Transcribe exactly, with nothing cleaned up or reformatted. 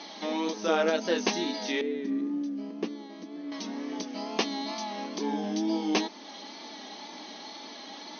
Sarasa C J.